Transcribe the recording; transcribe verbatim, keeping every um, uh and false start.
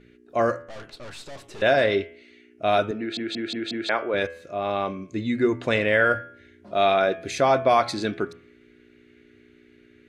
our our, our stuff today, uh, the new new new new new out with um, the Yugo Plein Air, uh, Pochade boxes in particular.